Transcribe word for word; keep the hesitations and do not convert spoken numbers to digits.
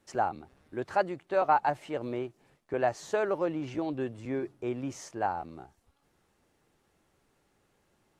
l'islam. Le traducteur a affirmé que la seule religion de Dieu est l'islam.